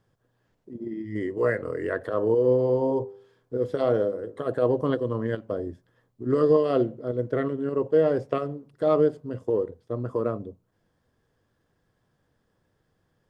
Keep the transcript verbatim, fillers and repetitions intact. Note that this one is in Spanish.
Y bueno, y acabó, o sea, acabó con la economía del país. Luego, al, al entrar en la Unión Europea, están cada vez mejor, están mejorando.